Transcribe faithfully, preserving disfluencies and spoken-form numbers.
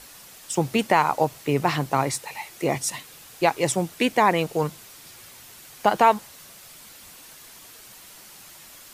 sun pitää oppia vähän taistelemaan, tiedätkö? Ja, ja sun pitää niin kuin, tää on